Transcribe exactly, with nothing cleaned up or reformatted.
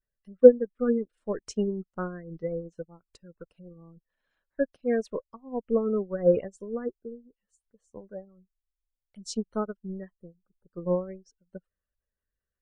And when the brilliant fourteen fine days of October came on, her cares were all blown away as lightly as thistledown, and she thought of nothing but the glories of the